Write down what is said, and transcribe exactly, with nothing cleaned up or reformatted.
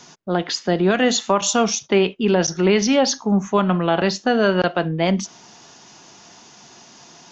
L'exterior és força auster i l'església es confon amb la resta de dependències.